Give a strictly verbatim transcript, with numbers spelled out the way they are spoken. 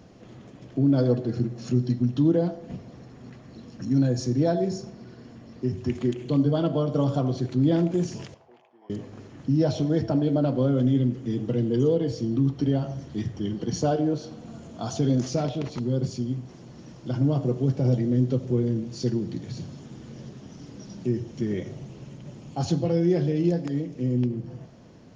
una de hortifruticultura y una de cereales, este, que, donde van a poder trabajar los estudiantes eh, y a su vez también van a poder venir emprendedores, industria, este, empresarios, a hacer ensayos y ver si las nuevas propuestas de alimentos pueden ser útiles. Este, hace un par de días leía que en